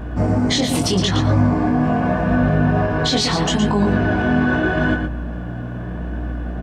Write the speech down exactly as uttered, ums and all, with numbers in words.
是紫禁城，是长春宫。